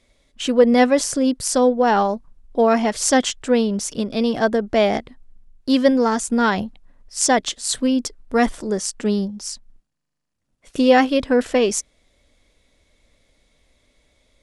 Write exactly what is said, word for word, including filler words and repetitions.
She would never sleep so well or have such dreams in any other bed. Even last night, such sweet, breathless dreams. Thea hid her face